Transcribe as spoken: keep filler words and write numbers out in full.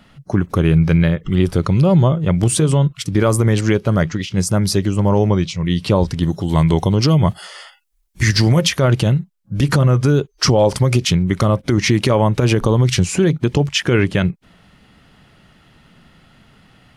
kulüp kariyerinde ne milli takımda ama yani bu sezon işte biraz da mecburiyetten belki çok işin esinden bir sekiz numara olmadığı için orayı iki altı gibi kullandı Okan Hoca ama hücuma çıkarken bir kanadı çoğaltmak için, bir kanatta üçe iki avantaj yakalamak için sürekli top çıkarırken